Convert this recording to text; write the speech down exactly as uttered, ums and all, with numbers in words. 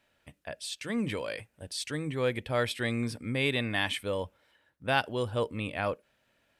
at Stringjoy. That's Stringjoy guitar strings made in Nashville. That will help me out